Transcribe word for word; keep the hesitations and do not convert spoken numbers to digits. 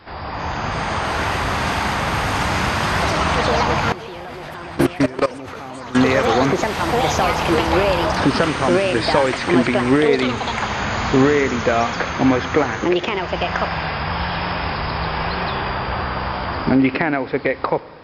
The other one. Sometimes the sides can be really, sometimes really the sides dark. can be black. really, really dark, almost black. And you can also get copper. And you can also get copper.